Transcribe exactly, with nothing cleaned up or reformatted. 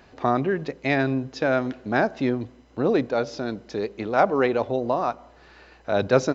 pondered. And um, Matthew really doesn't uh, elaborate a whole lot, uh, doesn't